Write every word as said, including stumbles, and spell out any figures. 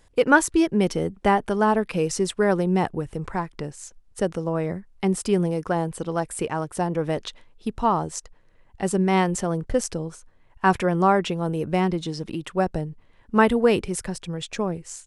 "It must be admitted that the latter case is rarely met with in practice," said the lawyer, and stealing a glance at Alexei Alexandrovitch, he paused. As a man selling pistols, after enlarging on the advantages of each weapon, might await his customer's choice.